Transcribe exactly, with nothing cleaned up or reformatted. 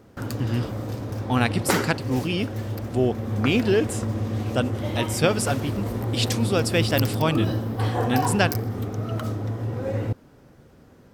Mhm. Und da gibt es eine Kategorie, wo Mädels dann als Service anbieten, ich tue so, als wäre ich deine Freundin. Und dann sind dann